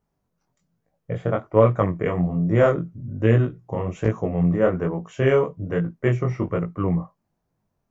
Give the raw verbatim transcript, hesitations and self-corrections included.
Es el actual campeón mundial del Consejo Mundial de Boxeo del peso superpluma.